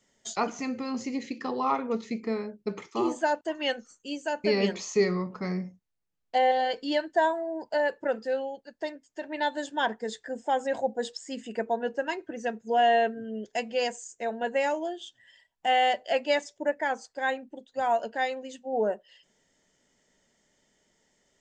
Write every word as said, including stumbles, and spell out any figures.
há sempre um sítio que fica largo, outro fica apertado. Exatamente, exatamente. É, percebo, ok. Uh, e então, uh, pronto, eu tenho determinadas marcas que fazem roupa específica para o meu tamanho, por exemplo, a, a Guess é uma delas. Uh, a Guess, por acaso, cá em Portugal, cá em Lisboa,